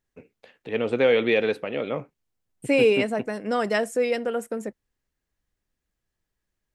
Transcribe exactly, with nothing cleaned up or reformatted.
Entonces no se te vaya a olvidar el español, ¿no? Sí, exacto. No, ya estoy viendo las consecuencias.